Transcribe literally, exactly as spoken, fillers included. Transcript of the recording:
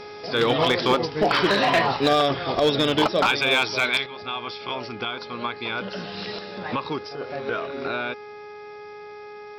Stel je opgelicht wordt. Nou, I was gonna do something. Hij zei ja, ze zijn Engels, nou was Frans en Duits, maar dat maakt niet uit. Maar goed. Ja. Uh,